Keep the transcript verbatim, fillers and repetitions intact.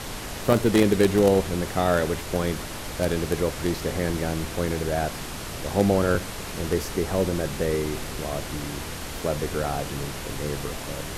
fronted the individual in the car, at which point that individual produced a handgun, pointed it at the homeowner, and basically held him at bay while he fled the garage in the neighborhood.